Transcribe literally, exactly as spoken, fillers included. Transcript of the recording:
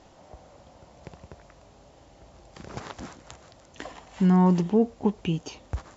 ноутбук купить